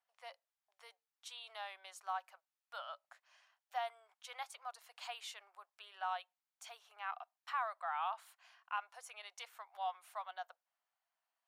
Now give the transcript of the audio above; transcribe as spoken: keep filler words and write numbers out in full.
that the genome is like a book, then genetic modification would be like taking out a paragraph and putting in a different one from another